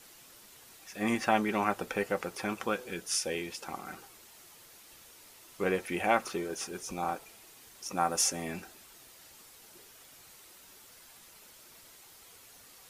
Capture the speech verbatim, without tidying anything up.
Anytime you don't have to pick up a template, it saves time. But if you have to, it's it's not it's not a sin.